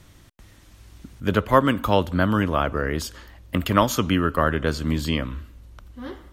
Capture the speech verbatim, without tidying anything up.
The department called memory libraries and can also be regarded as a museum.